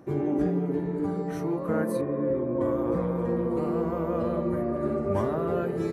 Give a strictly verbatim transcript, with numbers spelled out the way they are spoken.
шукати мами.